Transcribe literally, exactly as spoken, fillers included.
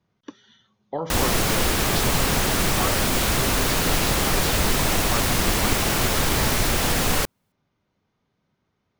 Or for